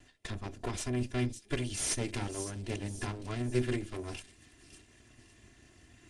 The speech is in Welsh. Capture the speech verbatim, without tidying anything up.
Cafodd gwasanaethau brys eu galw yn dilyn damwain ddifrifol ar